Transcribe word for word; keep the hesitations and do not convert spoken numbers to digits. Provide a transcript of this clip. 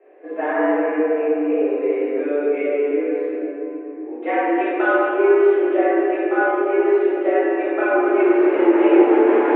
The family thinking this girl getting loose. Who just keep on the deuce, who just keep on the deuce, who just keep on the deuce,